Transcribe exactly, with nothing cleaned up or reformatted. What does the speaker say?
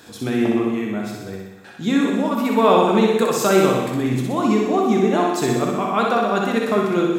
It's me and not you massively. You, what have you, well, I mean, you've got to say like comedians, what, are you, what have you been up to? I, I, I, done, I did a couple of